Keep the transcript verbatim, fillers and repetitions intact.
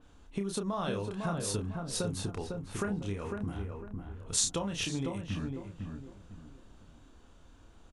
He was a mild, handsome, sensible, friendly old man, astonishingly ignorant.